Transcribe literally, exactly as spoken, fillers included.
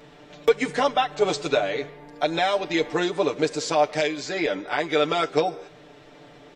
But you've come back to us today, and now with the approval of Mr Sarkozy and Angela Merkel,